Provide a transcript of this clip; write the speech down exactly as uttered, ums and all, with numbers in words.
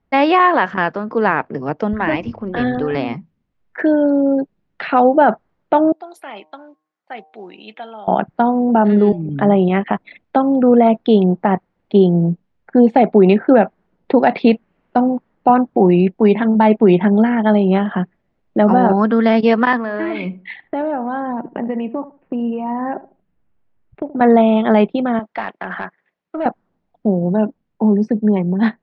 ได้ยากเหรอคะต้นกุหลาบหรือว่าต้นไม้มันที่คุณเบอ่านดูแลคือเขาแบบต้องต้องใส่ต้องใส่ปุ๋ยตลอดต้องอืบำรุงอะไรอย่างมเงี้ยค่ะต้องดูแลกิ่งตัดกิ่งคือใส่ปุ๋ยนี่คือแบบทุกอาทิตย์ต้องป้อนปุ๋ยปุ๋ยทางใบปุ๋ยทางรากอะไรอย่างเงี้ยค่ะแล้วโอ้แบบดูแลเยอะมากเลใช่ยแล้วแบบว่ามันจะมีพวกเพลี้ยพวกแมลงอะไรที่มากัดอะค่ะก็แบบโหแบบโอ้รู้สึกเหนื่อยมาก